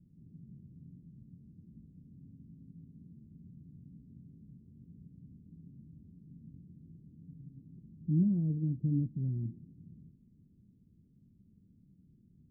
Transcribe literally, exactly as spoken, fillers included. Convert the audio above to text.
Now we're going to turn this around.